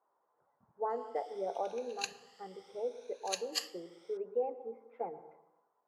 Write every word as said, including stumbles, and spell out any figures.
Once a year Odin must undertake the Odin feast to regain his strength.